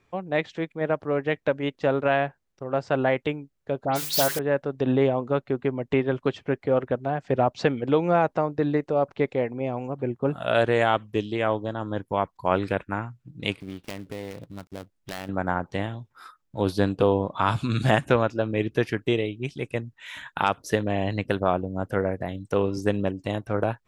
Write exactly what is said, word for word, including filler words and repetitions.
और next week मेरा project अभी चल रहा है, थोड़ा सा लाइटिंग का काम स्टार्ट हो जाए तो दिल्ली आऊँगा, क्योंकि मटेरियल कुछ प्रोक्योर करना है। फिर आपसे मिलूंगा, आता हूँ दिल्ली तो आपकी एकेडमी आऊँगा बिल्कुल। अरे आप दिल्ली आओगे ना, मेरे को आप कॉल करना। एक वीकेंड पे मतलब प्लान बनाते हैं उस दिन तो। आप मैं तो मतलब मेरी तो छुट्टी रहेगी, लेकिन आपसे मैं निकलवा लूंगा थोड़ा टाइम, तो उस दिन मिलते हैं थोड़ा।